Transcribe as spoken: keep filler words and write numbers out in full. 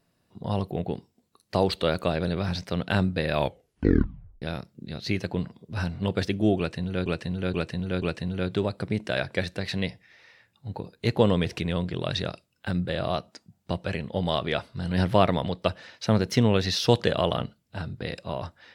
alkuun, kun taustoja kaivelin vähän, että on M B A. Ja, ja siitä kun vähän nopeasti googletin, lögletin, lögletin, lögletin, niin löytyy vaikka mitä. Ja käsittääkseni onko ekonomitkin jonkinlaisia M B A-paperin omaavia. Mä en ole ihan varma, mutta sanot, että sinulla oli siis sote-alan M B A.